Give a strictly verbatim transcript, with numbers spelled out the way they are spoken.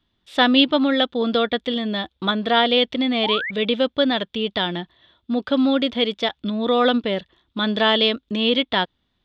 സമീപമുള്ള പൂന്തോട്ടത്തിൽ നിന്ന് മന്ത്രാലയത്തിന് നേരെ വെടിവെപ്പ് നടത്തിയിട്ടാണ് മുഖംമൂടി ധരിച്ച നൂറോളം പേർ മന്ത്രാലയം നേരിട്ടാക്രമിച്ചത്